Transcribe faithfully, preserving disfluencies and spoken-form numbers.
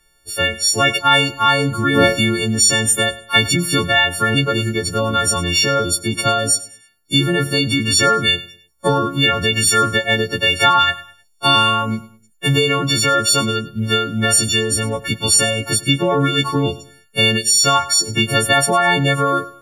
Like, I, I agree with you in the sense that I do feel bad for anybody who gets villainized on these shows, because even if they do deserve it, or, you know, they deserve the edit that they got, um, and they don't deserve some of the, the messages and what people say, because people are really cruel, and it sucks, because that's why I never...